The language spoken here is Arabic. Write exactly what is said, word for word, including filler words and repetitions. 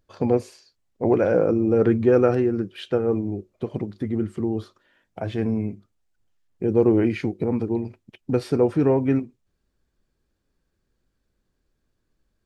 خلاص. هو الع- الرجالة هي اللي بتشتغل وتخرج تجيب الفلوس عشان يقدروا يعيشوا والكلام ده كله. بس لو في راجل.